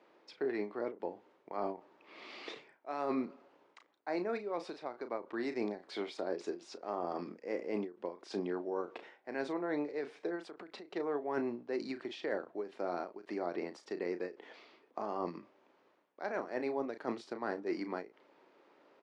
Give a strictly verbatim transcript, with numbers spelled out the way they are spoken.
It's pretty incredible. Wow. Um, I know you also talk about breathing exercises um, in your books and your work, and I was wondering if there's a particular one that you could share with uh, with the audience today that, um, I don't know, anyone that comes to mind that you might